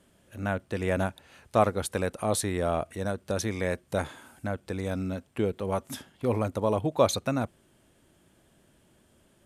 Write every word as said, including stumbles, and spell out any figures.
näyttelijänä tarkastelet asiaa ja näyttää sille, että näyttelijän työt ovat jollain tavalla hukassa tänä